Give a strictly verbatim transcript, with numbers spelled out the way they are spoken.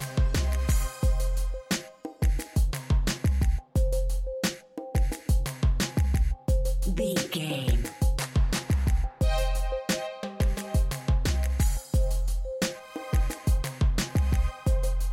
Beat Game.